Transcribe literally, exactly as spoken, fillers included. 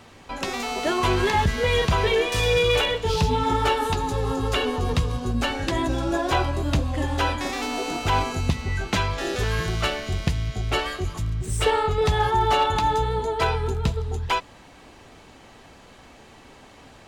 Don't let me be the one that love forgot. Some love.